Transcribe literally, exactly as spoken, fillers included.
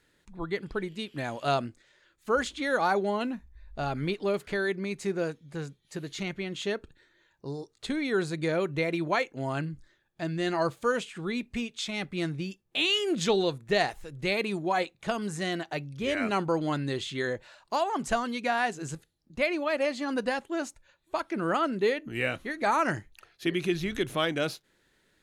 we're getting pretty deep now. Um, first year I won. Uh, Meatloaf carried me to the, the to the championship. L- two years ago, Daddy White won. And then our first repeat champion, the Angel of Death, Daddy White, comes in again, yeah. number one this year. All I'm telling you guys is if Daddy White has you on the death list, fucking run, dude. Yeah. You're a goner. See, because you could find us